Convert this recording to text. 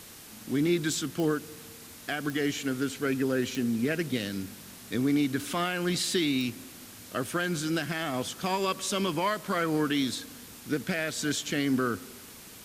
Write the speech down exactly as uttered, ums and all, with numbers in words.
We need to support abrogation of this regulation yet again, and we need to finally see our friends in the House call up some of our priorities that passed this chamber